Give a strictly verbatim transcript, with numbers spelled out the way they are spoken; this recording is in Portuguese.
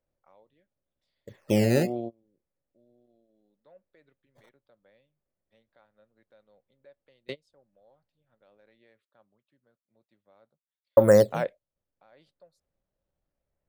Áurea. É. O, o Dom Pedro I também, reencarnando, gritando independência ou morte. A galera ia ficar muito motivada. Realmente. A, a Ayrton